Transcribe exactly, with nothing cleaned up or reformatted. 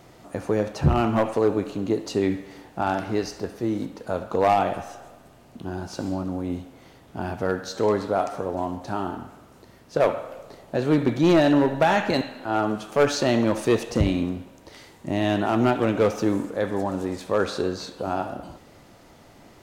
If we have time, hopefully we can get to uh, his defeat of Goliath, uh, someone we uh, have heard stories about for a long time. So, as we begin, we're back in um, First Samuel fifteen, and I'm not going to go through every one of these verses. Uh,